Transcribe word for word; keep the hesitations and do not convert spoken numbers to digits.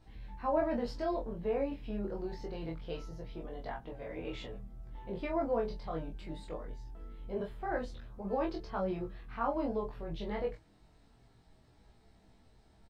However, there's still very few elucidated cases of human adaptive variation. And here we're going to tell you two stories. In the first, we're going to tell you how we look for genetic